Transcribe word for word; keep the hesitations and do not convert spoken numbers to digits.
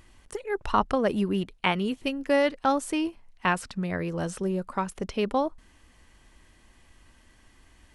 "Doesn't your papa let you eat anything good, Elsie?" asked Mary Leslie across the table.